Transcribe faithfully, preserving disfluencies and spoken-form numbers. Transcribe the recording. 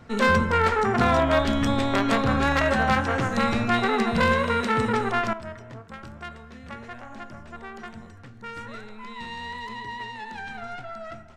No, no, no, no vivirás sin mí.